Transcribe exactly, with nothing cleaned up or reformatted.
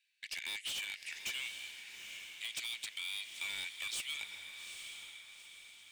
To Acts chapter two, he talked about uh, Israel.